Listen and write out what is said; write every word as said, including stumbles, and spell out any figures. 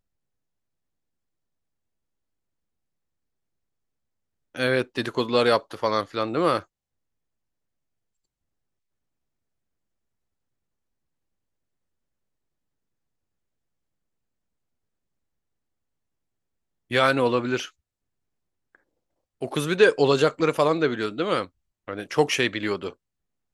Evet, dedikodular yaptı falan filan değil mi? Yani olabilir. O kız bir de olacakları falan da biliyordu değil mi? Hani çok şey biliyordu.